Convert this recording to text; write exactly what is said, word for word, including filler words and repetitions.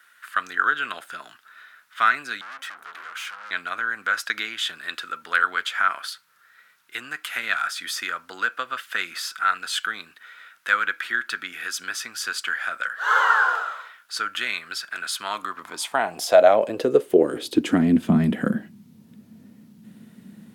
from the original film, finds a YouTube video showing another investigation into the Blair Witch house. In the chaos, you see a blip of a face on the screen that would appear to be his missing sister Heather. So James and a small group of his friends set out into the forest to try and find her.